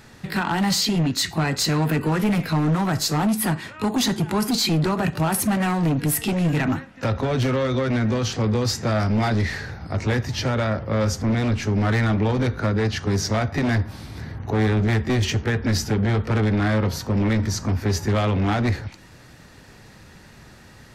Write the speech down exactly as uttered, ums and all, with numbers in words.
Ana Šimić, koja će ove godine kao nova članica pokušati postići i dobar plasman na olimpijskim igrama. Također ove godine je došlo dosta mlađih atletičara. Spomenut ću Marina Blodeka, dečko iz Slatine, koji je u dvije tisuće petnaestoj bio prvi na Europskom olimpijskom festivalu mladih.